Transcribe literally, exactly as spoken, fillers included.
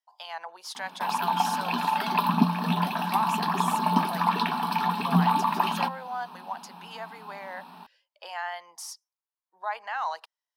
and we stretch ourselves so thin in the process. Like, we want to please everyone, we want to be everywhere, and right now, like,